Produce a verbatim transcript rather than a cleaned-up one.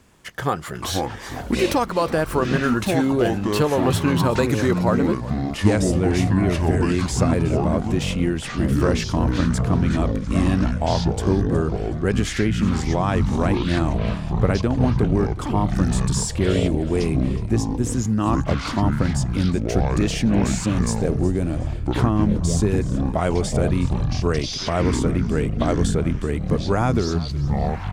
Conference. Would you talk about that for a minute or two and tell our listeners how they can be a part of it? Yes, Larry, we are very excited about this year's Refresh Conference coming up in October. Registration is live right now, but I don't want the word conference to scare you away. This this is not a conference in the traditional sense that we're going to come, sit, Bible study, break, Bible study, break, Bible study, break, but rather